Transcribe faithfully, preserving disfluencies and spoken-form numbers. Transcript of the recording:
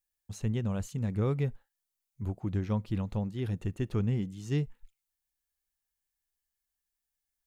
enseignait dans la synagogue. Beaucoup de gens qui l'entendirent étaient étonnés et disaient